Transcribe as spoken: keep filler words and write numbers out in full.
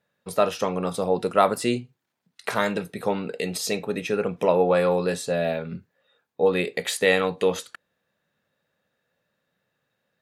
that are strong enough to hold the gravity kind of become in sync with each other and blow away all this, um, all the external dust.